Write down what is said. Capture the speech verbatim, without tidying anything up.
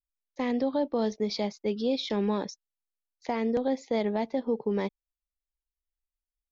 صندوق بازنشستگی شماست، صندوق ثروت حکومتی